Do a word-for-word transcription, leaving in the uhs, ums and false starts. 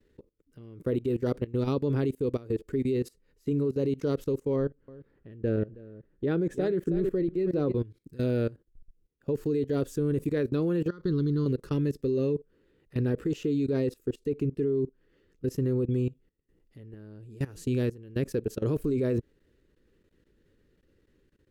Um, Freddie Gibbs dropping a new album. How do you feel about his previous singles that he dropped so far? And uh, yeah, I'm excited yeah, for excited new Freddie Gibbs Freddie album. Uh, hopefully it drops soon. If you guys know when it's dropping, let me know in the comments below. And I appreciate you guys for sticking through, listening with me. And uh, yeah, I'll see you guys in the next episode. Hopefully you guys